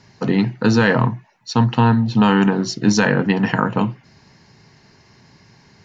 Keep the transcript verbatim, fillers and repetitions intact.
Isaiah, sometimes known as Isaiah the Inheritor.